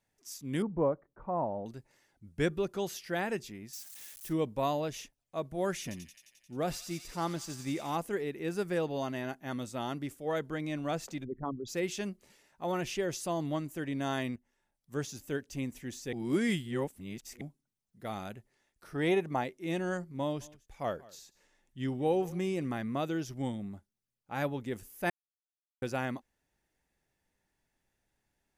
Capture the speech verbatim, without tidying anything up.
new book called Biblical Strategies to Abolish Abortion. Rusty Thomas is the author. It is available on Amazon. Before I bring in Rusty to the conversation, I want to share Psalm one thirty-nine, verses thirteen through six. God created my innermost parts. You wove me in my mother's womb. I will give thanks because I am